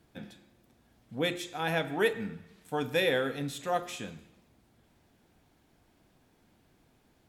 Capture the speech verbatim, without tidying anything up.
which I have written for their instruction.